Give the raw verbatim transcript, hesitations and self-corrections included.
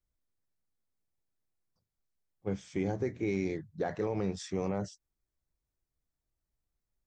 Pues fíjate que ya que lo mencionas,